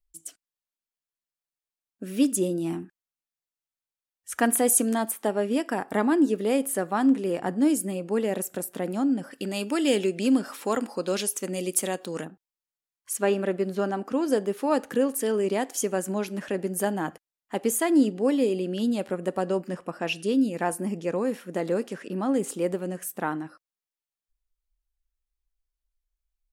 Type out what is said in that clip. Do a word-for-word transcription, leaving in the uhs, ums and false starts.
Введение. С конца семнадцатого века роман является в Англии одной из наиболее распространенных и наиболее любимых форм художественной литературы. Своим Робинзоном Крузо Дефо открыл целый ряд всевозможных робинзонад, описаний более или менее правдоподобных похождений разных героев в далеких и малоисследованных странах.